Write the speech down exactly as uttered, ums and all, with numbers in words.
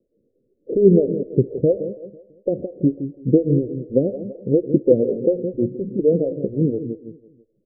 Trimestre secret, partie deux mille vingt, récupère le test de titulaire à ce niveau.